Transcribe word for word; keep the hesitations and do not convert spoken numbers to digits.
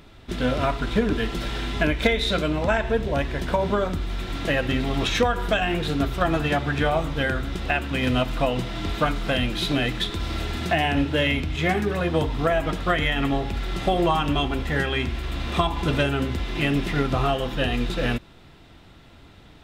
The opportunity. In the case of an elapid, like a cobra, they have these little short fangs in the front of the upper jaw. They're aptly enough called front fang snakes. And they generally will grab a prey animal, hold on momentarily, pump the venom in through the hollow fangs, and